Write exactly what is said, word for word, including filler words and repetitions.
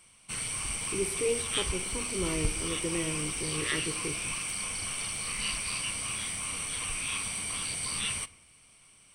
The estranged couple compromised on the demands during the education.